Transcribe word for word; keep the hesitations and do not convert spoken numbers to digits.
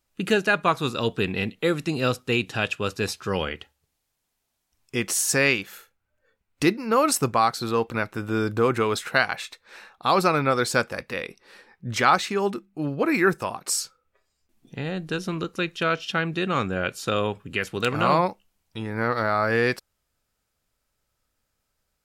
because that box was open and everything else they touched was destroyed. It's safe. Didn't notice the box was open after the dojo was trashed. I was on another set that day. Josh Heald, what are your thoughts? Yeah, it doesn't look like Josh chimed in on that, so I guess we'll never know. Oh, you know, uh, it's